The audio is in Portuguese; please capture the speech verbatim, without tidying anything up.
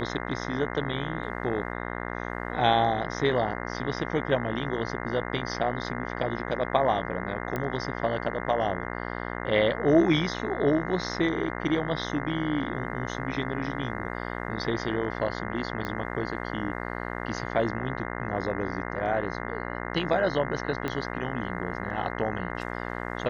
você precisa também, pô, a, sei lá, se você for criar uma língua, você precisa pensar no significado de cada palavra, né? Como você fala cada palavra. É, ou isso, ou você cria uma sub, um, um subgênero de língua. Não sei se eu já vou falar sobre isso, mas uma coisa que, que se faz muito nas obras literárias, tem várias obras que as pessoas criam línguas, né, atualmente. Só